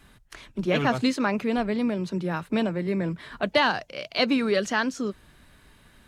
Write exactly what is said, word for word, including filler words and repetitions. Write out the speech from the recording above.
Men de har ikke haft bare... lige så mange kvinder at vælge imellem, som de har haft mænd at vælge imellem. Og der er vi jo i Alternativet